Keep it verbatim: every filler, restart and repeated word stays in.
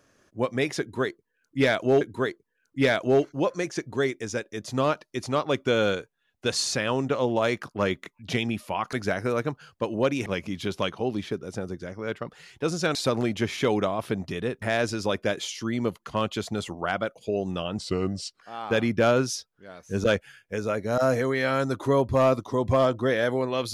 What makes it great? Yeah, well, great. Yeah, well, what makes it great is that it's not it's not like the the sound alike, like Jamie Foxx, exactly like him, but what he like he's just like, holy shit, that sounds exactly like Trump. It doesn't sound suddenly just showed off and did it. It has is like that stream of consciousness rabbit hole nonsense ah, that he does. Yes, is like it's like ah, here we are in the Crow Pod, the Crow Pod, great, everyone loves